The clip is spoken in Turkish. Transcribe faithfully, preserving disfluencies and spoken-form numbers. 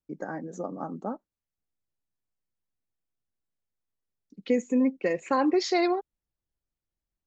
aynı zamanda. Kesinlikle. Sende şey var